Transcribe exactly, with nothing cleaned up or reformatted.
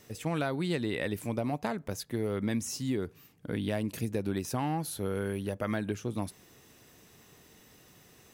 Là, oui, elle est, elle est fondamentale parce que même si euh, il y a une crise d'adolescence, euh, il y a pas mal de choses dans